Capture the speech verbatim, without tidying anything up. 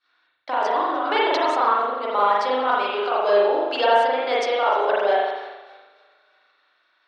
ဒါကြောင့်မမေ့ထောက်ဆောင်မှုမြန်မာကျင်းပမယ့်ရွေးကောက်ပွဲကို P R စနစ်နဲ့ကျင်းပဖို့အတွက်